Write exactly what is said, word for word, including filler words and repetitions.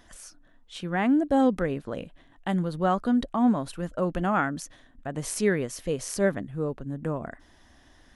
She rang the bell bravely, and was welcomed almost with open arms by the serious-faced servant who opened the door.